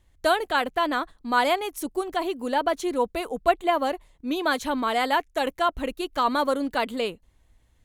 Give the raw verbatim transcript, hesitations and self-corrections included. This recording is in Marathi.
तण काढताना माळ्याने चुकून काही गुलाबाची रोपे उपटल्यावर मी माझ्या माळ्याला तडकाफडकी कामावरून काढले.